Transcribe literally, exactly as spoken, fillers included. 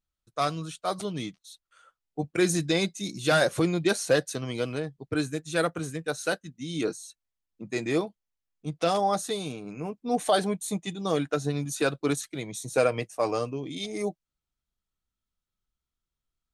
está nos Estados Unidos. O presidente já foi no dia sete, se eu não me engano, né? O presidente já era presidente há sete dias, entendeu? Então, assim, não, não faz muito sentido, não. Ele está sendo indiciado por esse crime, sinceramente falando. E o